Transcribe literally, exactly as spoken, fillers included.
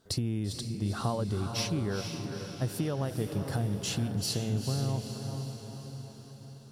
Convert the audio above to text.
teased the holiday cheer, I feel like I can kind of cheat and say, well,